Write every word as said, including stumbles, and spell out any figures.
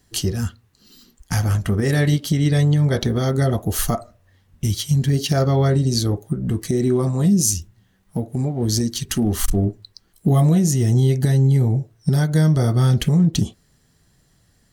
kira abantu beeraliikirira nnyo nga tebaagala kufa ekintu ekyabawaliriza okudduka eri Wamwezi okumubuuza ekituufu. Wamwezi yanyiiga nnyo n'agamba abantu nti